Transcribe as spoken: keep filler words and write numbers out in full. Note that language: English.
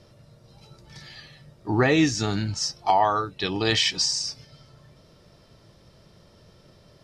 Raisins are delicious.